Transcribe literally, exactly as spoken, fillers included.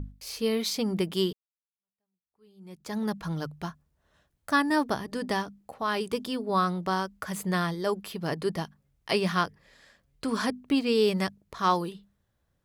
ꯁꯦꯌꯔꯁꯤꯡꯗꯒꯤ ꯀꯨꯏꯅ ꯆꯪꯅ ꯐꯪꯂꯛꯄ ꯀꯥꯟꯅꯕ ꯑꯗꯨꯗ ꯈ꯭ꯋꯥꯏꯗꯒꯤ ꯋꯥꯡꯕ ꯈꯥꯖꯅꯥ ꯂꯧꯈꯤꯕ ꯑꯗꯨꯗ ꯑꯩꯍꯥꯛ ꯇꯨꯍꯠꯄꯤꯔꯦꯅ ꯐꯥꯎꯢ ꯫